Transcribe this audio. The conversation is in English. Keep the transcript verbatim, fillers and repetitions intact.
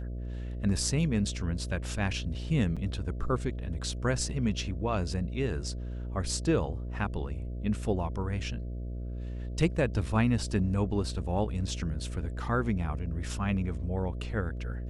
And the same instruments that fashioned him into the perfect and express image he was and is are still, happily, in full operation. Take that divinest and noblest of all instruments for the carving out and refining of moral character,